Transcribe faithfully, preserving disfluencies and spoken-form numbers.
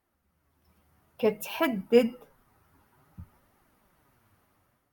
كتحدد